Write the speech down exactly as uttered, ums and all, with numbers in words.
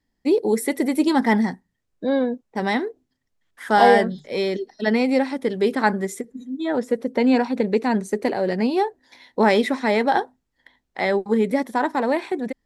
دي والست دي تيجي مكانها. امم. تمام. ايوه. فالأولانية دي راحت البيت عند الست التانية، والست التانية راحت البيت عند الست الأولانية، وهيعيشوا حياة بقى. آه، وهي دي هتتعرف على واحد، ودي